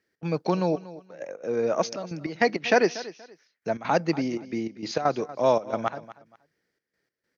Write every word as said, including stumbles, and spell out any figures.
هم يكونوا آه، اصلا بيهاجم شرس لما حد بي بي بيساعده، اه لما حد